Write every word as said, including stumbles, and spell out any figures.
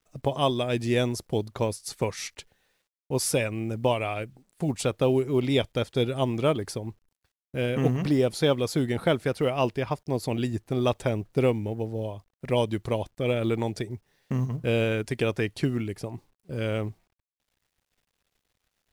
på alla I G N:s podcasts först. Och sen bara fortsätta och, och leta efter andra liksom. Eh, mm. Och blev så jävla sugen själv. För jag tror jag alltid haft någon sån liten latent dröm av att vara radiopratare eller någonting. Mm. Eh, tycker att det är kul liksom. Eh,